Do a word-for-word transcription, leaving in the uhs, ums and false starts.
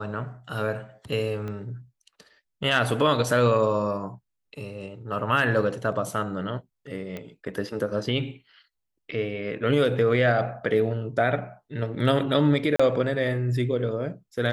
Bueno, a ver. Eh, mira, supongo que es algo eh, normal lo que te está pasando, ¿no? Eh, que te sientas así. Eh, lo único que te voy a preguntar, no, no, no me quiero poner en psicólogo, ¿eh?